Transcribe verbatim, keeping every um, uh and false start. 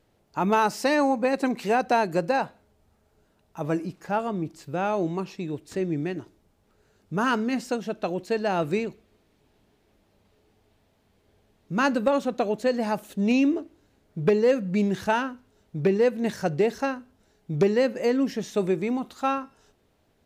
המעשה הוא בעצם קריאת ההגדה, אבל עיקר המצווה הוא מה שיוצא ממנה. מה המסר שאתה רוצה להעביר? מה הדבר שאתה רוצה להפנים בלב בנך, בלב נכדיך, בלב אלו שסובבים אותך,